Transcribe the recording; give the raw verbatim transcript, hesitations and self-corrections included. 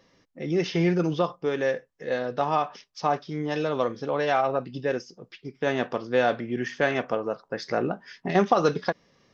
E, yine şehirden uzak böyle e, daha sakin yerler var mesela. Oraya arada bir gideriz, piknik falan yaparız veya bir yürüyüş falan yaparız arkadaşlarla. Yani en fazla birkaç